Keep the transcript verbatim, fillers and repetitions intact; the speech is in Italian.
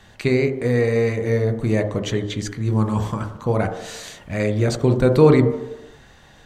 che eh, eh, qui ecco ci, ci scrivono ancora eh, gli ascoltatori.